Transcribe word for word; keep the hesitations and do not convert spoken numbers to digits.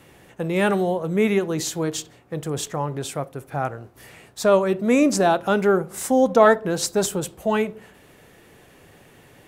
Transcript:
And the animal immediately switched into a strong disruptive pattern. So it means that under full darkness, this was zero point